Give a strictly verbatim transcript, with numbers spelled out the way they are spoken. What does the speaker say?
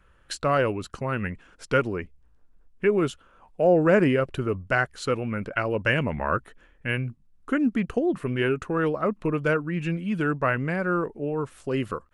style was climbing steadily. It was already up to the Back Settlement, Alabama mark, and couldn't be told from the editorial output of that region either by matter or flavor.